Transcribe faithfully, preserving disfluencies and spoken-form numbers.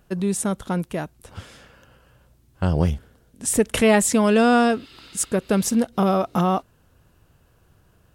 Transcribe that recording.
deux cent trente-quatre. Ah oui. Cette création-là, Scott Thompson a, a